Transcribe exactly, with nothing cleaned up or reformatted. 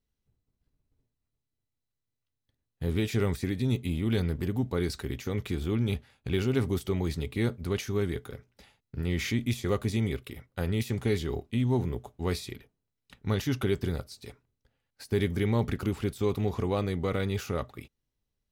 Вечером в середине июля на берегу Полесской речонки Зульни лежали в густом лозняке два человека. Нищий из села Казимирки, Анисим Козел, и его внук Василь. Мальчишка лет тринадцати. Старик дремал, прикрыв лицо от мух рваной бараньей шапкой.